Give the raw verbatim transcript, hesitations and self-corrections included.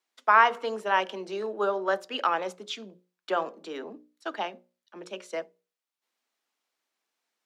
five things that I can do. Well, let's be honest, that you don't do. It's okay. I'm going to take a sip.